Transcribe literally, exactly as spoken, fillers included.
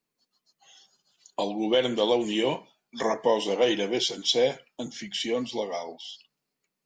El govern de la Unió reposa gairebé sencer en ficcions legals.